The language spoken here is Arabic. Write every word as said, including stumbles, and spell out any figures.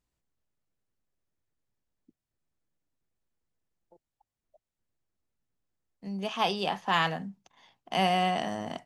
دي حقيقة فعلا. آه